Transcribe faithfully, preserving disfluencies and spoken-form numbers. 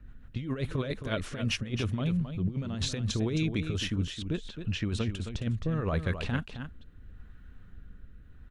Do you recollect that French maid of mine, the woman I sent away because she would spit and she was out of temper like a cat?